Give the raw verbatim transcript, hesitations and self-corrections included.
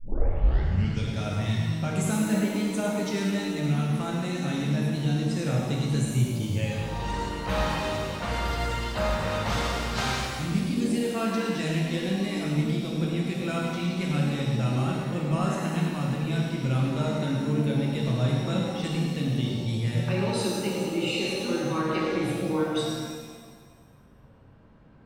दरकार हैं। पाकिस्तान तहरीक-ए-इंसाफ के चेयरमैन इमरान खान ने आई एम एफ की जानिब से राब्ते की तस्दीक की है। अमरीकी वज़ीर ख़ारजा जैनेट येलन ने अमरीकी कंपनियों के खिलाफ चीन के हालिया इक़दामात और बाज़ अहम मादनियात की बरामदात कंट्रोल करने के क़वाइद पर शदीद तनक़ीद की है। I also think we shift toward market reforms